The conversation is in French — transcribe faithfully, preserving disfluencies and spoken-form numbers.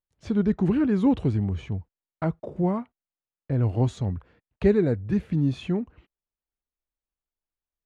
c'est de découvrir les autres émotions. À quoi elles ressemblent? Quelle est la définition